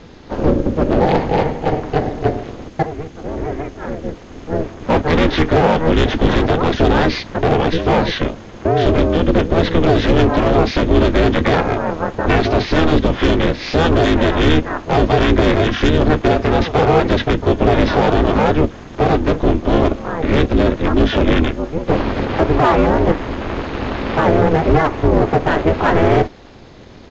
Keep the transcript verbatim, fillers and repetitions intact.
Política ou políticos internacionais é mais fácil, sobretudo depois que o Brasil entrou na Segunda Grande Guerra. Nestas cenas do filme Samba e Meli, Alvarenga e Ranchinho repetem as paródias que popularizaram no rádio para decompor Hitler e Mussolini. A Baiana, Baiana e a sua, você tá de parede.